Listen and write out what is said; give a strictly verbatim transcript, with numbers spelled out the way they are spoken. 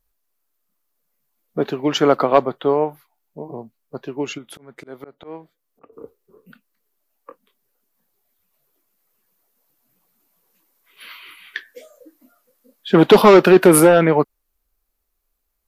בתרגול של הכרה בטוב, או בתרגול של תשומת לב לטוב, שבתוך הרטריט הזה אני רוצה